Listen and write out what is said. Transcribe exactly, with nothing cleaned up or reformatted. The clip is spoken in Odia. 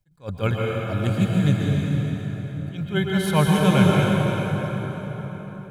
କଦଳୀ ଖାଲି ହିଁ କିଣିଥିଲି, କିନ୍ତୁ ଏଇଟା ସଢ଼ିଗଲାଣି।